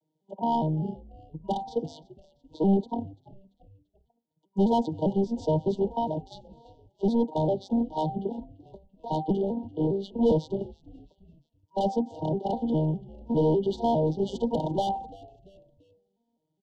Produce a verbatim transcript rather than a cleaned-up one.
Um, boxes. So it's fine. There's lots of companies and selfies with products. Physical products and packaging. Packaging is realistic. Lots of fun packaging. Really just always, it's just a brown box.